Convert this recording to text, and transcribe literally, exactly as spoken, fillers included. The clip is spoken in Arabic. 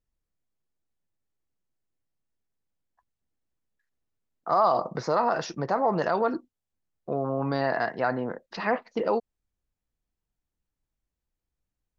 اه بصراحه ش- متابعه من الاول. وما يعني في حاجات كتير قوي.